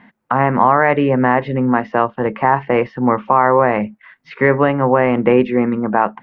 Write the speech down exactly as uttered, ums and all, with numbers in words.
I am already imagining myself at a cafe somewhere far away, scribbling away and daydreaming about the